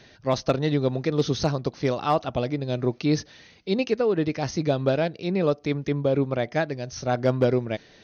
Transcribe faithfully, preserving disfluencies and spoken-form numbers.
rosternya juga mungkin lu susah untuk fill out, apalagi dengan rookies. Ini kita udah dikasih gambaran, ini loh tim-tim baru mereka dengan seragam baru mereka.